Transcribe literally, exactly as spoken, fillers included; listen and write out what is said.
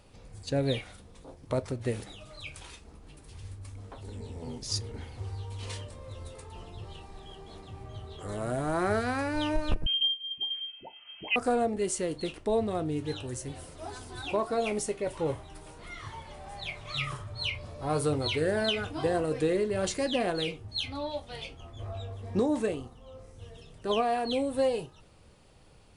Já vê. Pata dele. Ah! Qual que é o nome desse aí? Tem que pôr o nome aí depois, hein? Qual que é o nome que você quer pôr? A zona dela, Nuvem. Dela ou dele? Acho que é dela, hein? Nuvem. Nuvem? Então vai a nuvem.